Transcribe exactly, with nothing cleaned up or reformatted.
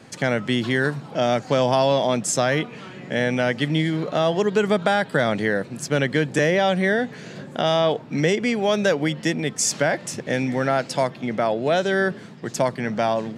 To kind of be here, uh, Quail Hollow on site, and uh, giving you a little bit of a background here. It's been a good day out here. Uh, maybe one that we didn't expect, and we're not talking about weather. We're talking about